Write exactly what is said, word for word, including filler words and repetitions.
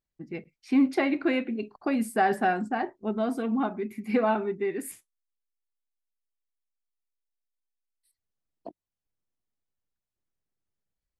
Şimdi çayını koyabilir, koy istersen sen. Ondan sonra muhabbeti devam ederiz.